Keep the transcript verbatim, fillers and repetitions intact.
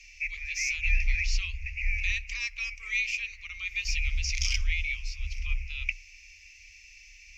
with this setup here. So, Manpack operation, what am I missing? I'm missing my radio, so let's pop the